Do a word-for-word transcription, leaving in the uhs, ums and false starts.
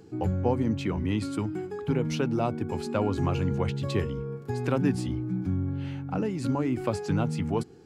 Opowiem Ci o miejscu, które przed laty powstało z marzeń właścicieli, z tradycji, ale i z mojej fascynacji włoską.